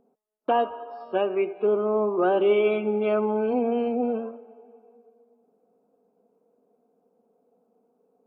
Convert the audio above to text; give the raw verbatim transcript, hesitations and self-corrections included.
तत्सवितुर्वरेण्यम्